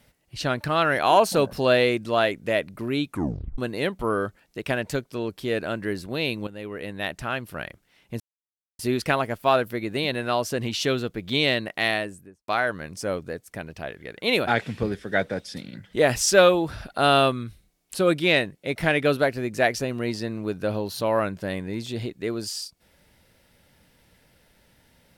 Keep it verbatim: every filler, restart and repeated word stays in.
Sean Connery also played like that Greek Roman emperor that kind of took the little kid under his wing when they were in that time frame. And so he was kind of like a father figure then, and all of a sudden he shows up again as this fireman. So that's kind of tied together. Anyway. I completely forgot that scene. Yeah, so um, so again, it kind of goes back to the exact same reason with the whole Sauron thing. These It was...